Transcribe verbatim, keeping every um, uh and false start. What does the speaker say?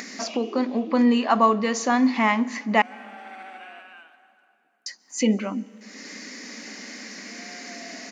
spoken openly about their son Hank's Down syndrome.